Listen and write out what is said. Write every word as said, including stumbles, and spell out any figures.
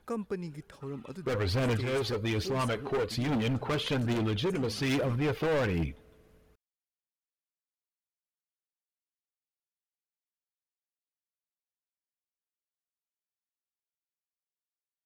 Representatives of the Islamic Courts Union questioned the legitimacy of the authority.